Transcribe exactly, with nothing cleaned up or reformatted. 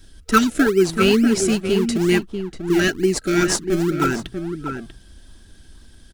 Telford was vainly seeking to nip Letly's gossip in the bud.